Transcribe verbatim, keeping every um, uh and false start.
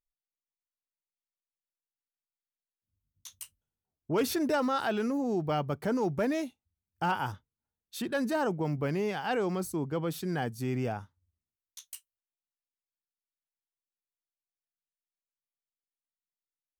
Wai shin dama Ali Nuhu ba Bakano ba ne? A'a, shi ɗan jihar Gombe ne a arewa maso gabashin Najeriya.